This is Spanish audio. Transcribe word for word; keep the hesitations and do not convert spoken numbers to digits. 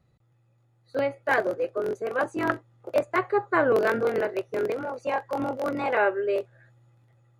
Su estado de conservación está catalogado en la región de Murcia como vulnerable.